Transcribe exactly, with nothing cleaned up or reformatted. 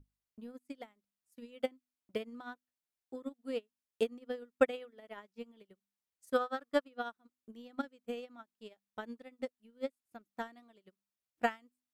New Zealand, Sweden, Denmark, Uruguay എന്നിവയുൾപ്പെടെയുള്ള രാജ്യങ്ങളിലും സ്വവർഗ വിവാഹം നിയമവിധേയമാക്കിയ പന്ത്രണ്ട് യു എസ് സംസ്ഥാനങ്ങളിലും ഫ്രാൻസ്